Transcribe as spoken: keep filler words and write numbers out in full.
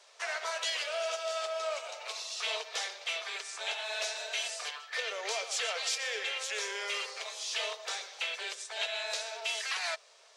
Better watch your chin, Jim.